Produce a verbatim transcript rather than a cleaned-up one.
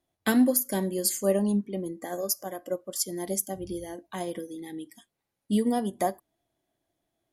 Ambos cambios fueron implementados para proporcionar estabilidad aerodinámica y un habitáculo